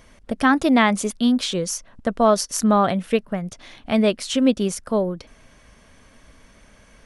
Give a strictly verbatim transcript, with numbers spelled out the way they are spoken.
The countenance is anxious, the pulse small and frequent, and the extremities cold.